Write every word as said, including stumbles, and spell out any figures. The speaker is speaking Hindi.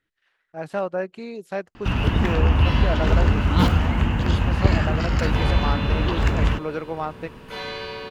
ऐसा होता है कि शायद कुछ कुछ सबके अलग अलग विश्वास हैं, उसमें सब अलग अलग तरीके से मानते हैं, कुछ एस्ट्रोलॉजर को मानते हैं,